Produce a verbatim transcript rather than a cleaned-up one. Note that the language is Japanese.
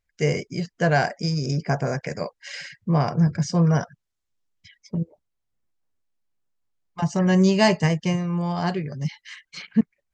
って言ったらいい言い方だけど、まあなんかそんな、そんまあそんな苦い体験もあるよね。